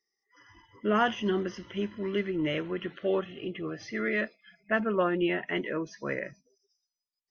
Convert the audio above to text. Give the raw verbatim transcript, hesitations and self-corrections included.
Large numbers of people living there were deported into Assyria, Babylonia, and elsewhere.